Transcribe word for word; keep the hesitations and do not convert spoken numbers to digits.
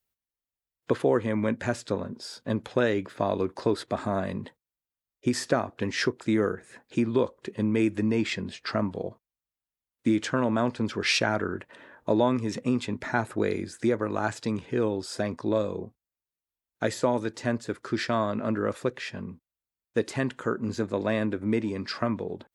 Before him went pestilence, and plague followed close behind. He stopped and shook the earth. He looked and made the nations tremble. The eternal mountains were shattered. Along his ancient pathways the everlasting hills sank low. I saw the tents of Cushan under affliction. The tent curtains of the land of Midian trembled.